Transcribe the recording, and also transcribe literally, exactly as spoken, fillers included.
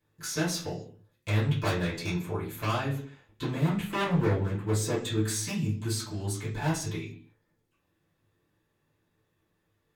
successful, and by nineteen forty-five, demand for enrollment was said to exceed the school's capacity.